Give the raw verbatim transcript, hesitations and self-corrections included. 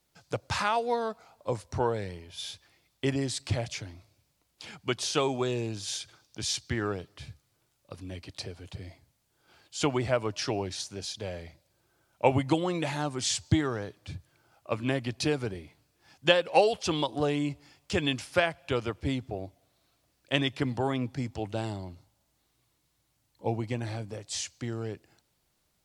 The power of praise, it is catching, but so is the spirit of negativity. So we have a choice this day. Are we going to have a spirit of negativity that ultimately can infect other people and it can bring people down? Or are we going to have that spirit